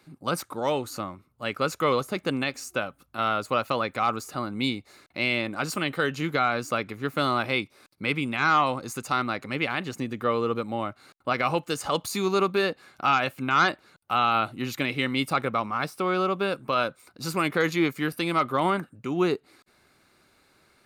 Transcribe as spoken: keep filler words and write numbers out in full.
let's grow some. Like, let's grow. Let's take the next step. Uh, is what I felt like God was telling me. And I just want to encourage you guys, like, if you're feeling like, hey, maybe now is the time, like, maybe I just need to grow a little bit more. Like, I hope this helps you a little bit. Uh, if not, uh, you're just going to hear me talking about my story a little bit. But I just want to encourage you, if you're thinking about growing, do it.